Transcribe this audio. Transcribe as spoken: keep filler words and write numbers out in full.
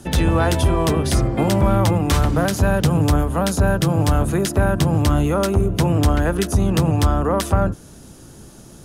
You I choose. Uma, uma, backside, uma, frontside, uma, face card, uma, yo, everything, uma, rough and